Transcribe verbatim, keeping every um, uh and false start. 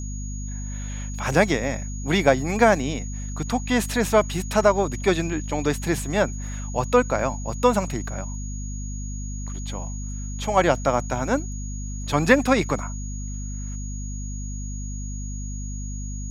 만약에 우리가 인간이 그 토끼의 스트레스와 비슷하다고 느껴질 정도의 스트레스면 어떨까요? 어떤 상태일까요? 그렇죠. 총알이 왔다 갔다 하는 전쟁터에 있거나